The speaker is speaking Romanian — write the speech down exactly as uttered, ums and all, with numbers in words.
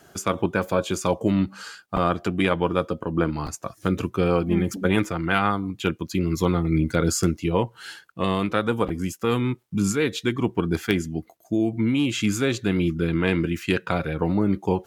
s-ar putea face sau cum ar trebui abordată problema asta. Pentru că din experiența mea, cel puțin în zona în care sunt eu, într-adevăr există zeci de grupuri de Facebook cu mii și zeci de mii de membri fiecare, români,